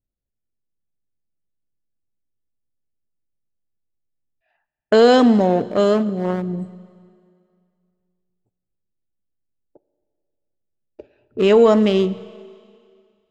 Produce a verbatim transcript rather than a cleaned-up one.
Amo, amo, amo. Eu amei.